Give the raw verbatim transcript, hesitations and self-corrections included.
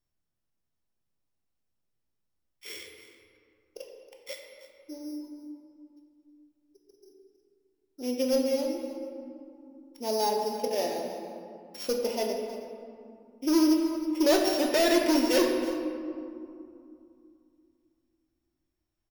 يجي منهم. يلا عايزين كده تشد حيلك. نفس تارك الجو.